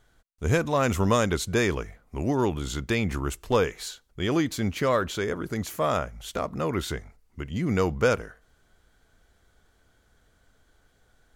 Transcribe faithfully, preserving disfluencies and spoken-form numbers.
The headlines remind us daily, the world is a dangerous place. The elites in charge say everything's fine, stop noticing, but you know better.